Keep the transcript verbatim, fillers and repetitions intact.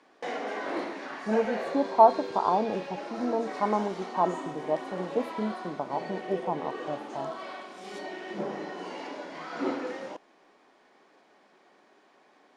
Musiziert heute vor allem in verschiedenen kammermusikalischen Besetzungen bis hin zum barocken Opernorchester.